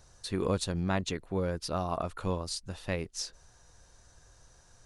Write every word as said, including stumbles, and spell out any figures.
To utter magic words are, of course, the Fates.